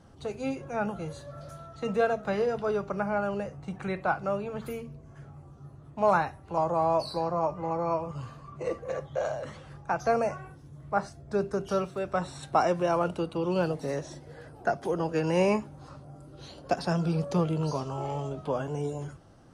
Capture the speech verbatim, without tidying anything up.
Saiki anu guys. Sing diarep bayi apa ya pernah nek digledakno iki mesti melek, ploro, ploro, ploro. Kadang nek pas dodol pas pake awan tuturu ngono guys. Tak bukno kene. Tak sambil dolin kono mbokane.